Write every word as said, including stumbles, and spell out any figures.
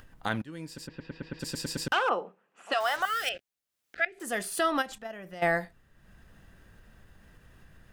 I'm doing... Oh, so am I. Prices are so much better there.